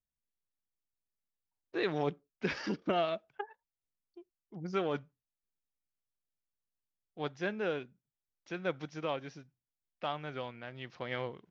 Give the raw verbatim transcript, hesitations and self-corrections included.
对我，不是我，我真的真的不知道，就是当那种男女朋友